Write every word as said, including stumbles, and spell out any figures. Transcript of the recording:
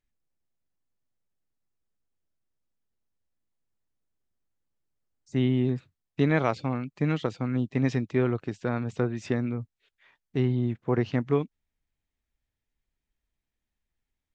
Sí, tienes razón, tienes razón y tiene sentido lo que está, me estás diciendo. Y, por ejemplo,